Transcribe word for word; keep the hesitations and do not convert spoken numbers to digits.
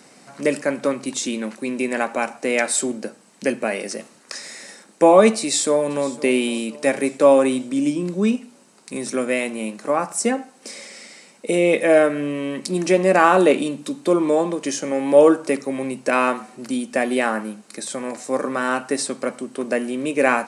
del Canton Ticino, quindi nella parte a sud del paese. Poi ci sono dei territori bilingui in Slovenia e in Croazia e um, in generale in tutto il mondo ci sono molte comunità di italiani che sono formate soprattutto dagli immigrati